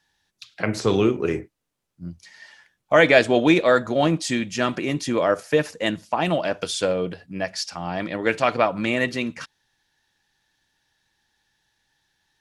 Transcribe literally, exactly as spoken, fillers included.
Absolutely. All right, guys. Well, we are going to jump into our fifth and final episode next time, and we're going to talk about managing